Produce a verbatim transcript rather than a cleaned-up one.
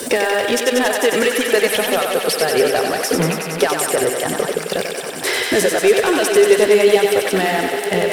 Just den här stilen, men det tittar vi framförallt på Sverige och Danmark som är mm. ganska lika ändå. Men sen har vi gjort andra studier där vi har jämfört med